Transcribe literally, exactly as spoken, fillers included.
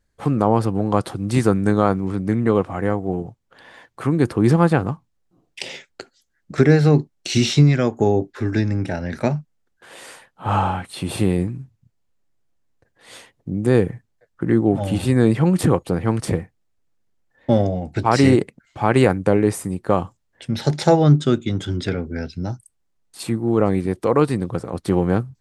곧 나와서 뭔가 전지전능한 무슨 능력을 발휘하고 그런 게 더 이상하지 않아? 그래서 귀신이라고 부르는 게 아닐까? 아, 귀신. 근데 그리고 어, 귀신은 형체가 없잖아, 형체. 어, 그치. 발이 발이 안 달려 있으니까 좀 사차원적인 존재라고 해야 되나? 지구랑 이제 떨어지는 거잖아, 어찌 보면.